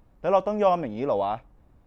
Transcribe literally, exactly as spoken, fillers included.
แล้วเราต้องยอมอย่างนี้เหรอวะ